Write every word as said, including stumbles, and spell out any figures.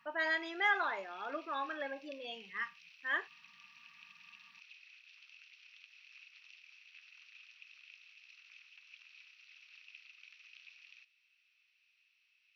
กาแฟร้านนี้ไม่อร่อยเหรอลูกน้องมันเลยมากินเองอย่างเงี้ยฮะ